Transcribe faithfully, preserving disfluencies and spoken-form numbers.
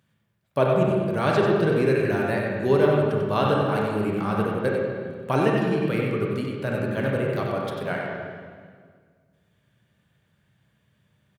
பத்மினி ராஜபுத்திர வீரர்களான கோரா மற்றும் பாதல் ஆகியோரின் ஆதரவுடன் பல்லக்கியை பயன்படுத்தி தனது கணவரை காப்பாற்றுகிறாள்.